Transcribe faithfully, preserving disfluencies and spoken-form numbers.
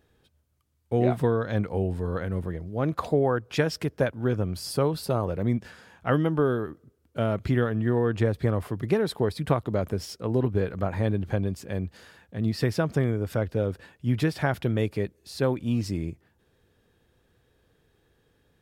over yeah. and over and over again. One chord, just get that rhythm so solid. I mean, I remember, uh, Peter, on your Jazz Piano for Beginners course, you talk about this a little bit, about hand independence, and and you say something to the effect of, you just have to make it so easy